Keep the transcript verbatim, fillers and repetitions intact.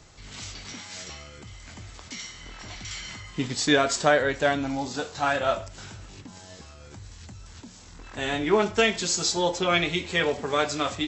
You can see that's tight right there, and then we'll zip tie it up. And you wouldn't think just this little tiny heat cable provides enough heat